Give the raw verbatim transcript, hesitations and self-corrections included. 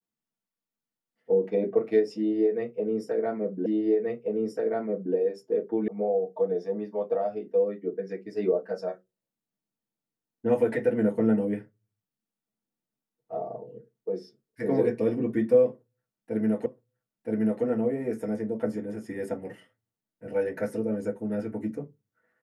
Ok, porque si en, en Instagram en, sí, en, en Instagram en este publicó como con ese mismo traje y todo, y yo pensé que se iba a casar. No, fue que terminó con la novia. Ah, bueno, pues, Que pues como que eh, todo el grupito terminó con, terminó con la novia y están haciendo canciones así de desamor. El Ryan Castro también sacó una hace poquito